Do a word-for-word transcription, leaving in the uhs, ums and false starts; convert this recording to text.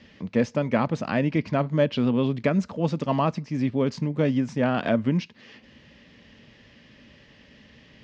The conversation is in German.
Und gestern gab es einige knappe Matches, aber so die ganz große Dramatik, die sich World Snooker jedes Jahr erwünscht,